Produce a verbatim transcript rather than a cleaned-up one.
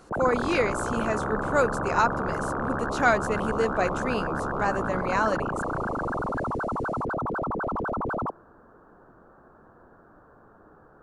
For years, he has reproached the optimist with the charge that he lived by dreams rather than realities.